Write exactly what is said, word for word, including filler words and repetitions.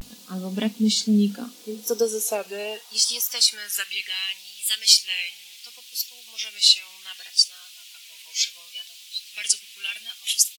albo brak myślnika. Więc co do zasady, jeśli jesteśmy zabiegani, zamyśleni, to po prostu możemy się nabrać na, na taką fałszywą wiadomość. Bardzo popularne oszustwo